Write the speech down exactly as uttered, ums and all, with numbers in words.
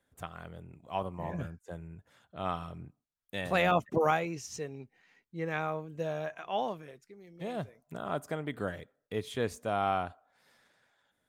time and all the moments yeah. and um and, playoff Bryce and you know the all of it. It's gonna be amazing. Yeah, no, it's gonna be great. It's just uh